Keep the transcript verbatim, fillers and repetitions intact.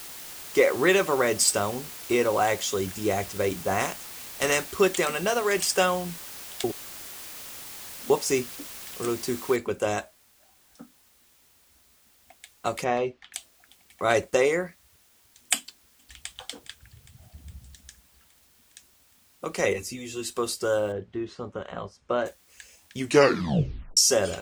get rid of a redstone, it'll actually deactivate that, and then put down another redstone. Whoopsie, a little too quick with that. Okay, right there. Okay, it's usually supposed to do something else, but you got setup.